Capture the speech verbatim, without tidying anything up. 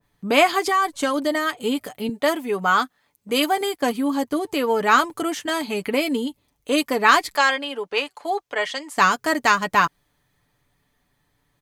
બે હજાર ચૌદના એક ઈન્ટરવ્યૂમાં દેવને કહ્યું હતું તેઓ રામકૃષ્ણ હેગડેની એક રાજકારણી રૂપે ખૂબ પ્રશંસા કરતા હતા.